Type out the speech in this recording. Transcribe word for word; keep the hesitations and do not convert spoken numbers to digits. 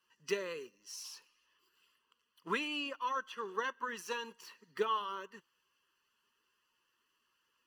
days. We are to represent God